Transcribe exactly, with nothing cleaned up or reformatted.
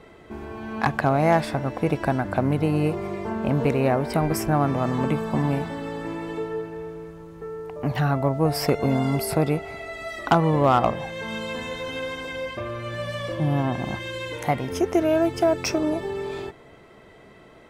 akaba yashaka kwerekana kamere ye imbere yawe cyangwa se n'abandi bantu muri kumwe, ntago rwose uyu musore ari uwawe. hari ikindi rero cya cumi